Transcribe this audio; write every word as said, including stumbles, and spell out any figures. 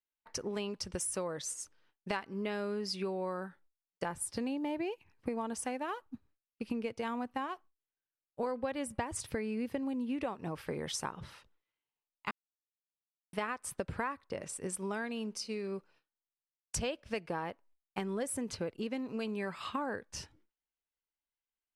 link to the source that knows your destiny, maybe, if we want to say that. You can get down with that. Or what is best for you, even when you don't know for yourself. And that's the practice, is learning to take the gut and listen to it, even when your heart